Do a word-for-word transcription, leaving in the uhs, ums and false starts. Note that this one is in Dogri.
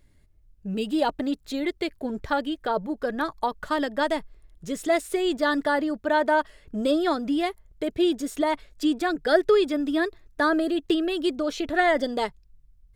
मिगी अपनी चिड़ ते कुंठा गी काबू करना औखा लग्गा दा ऐ जिसलै स्हेई जानकारी उप्परा दा नेईं औंदी ऐ ते फ्ही जिसलै चीजां गलत होई जंदियां न तां मेरी टीमें गी दोशी ठर्हाया जंदा ऐ।